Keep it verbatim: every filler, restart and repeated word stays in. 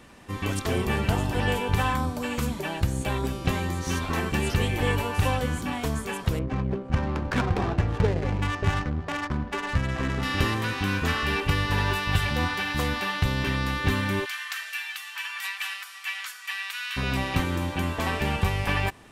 What's going on? A little bar, we have some drinks, and the sweet little voice makes us quick. Come on, play.